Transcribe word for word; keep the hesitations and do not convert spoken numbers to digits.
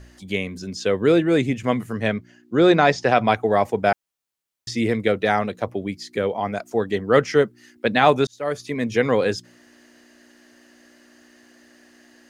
games. And so really, really huge moment from him. Really nice to have Michael Ralph back. See him go down a couple weeks ago on that four game road trip. But now the Stars team in general is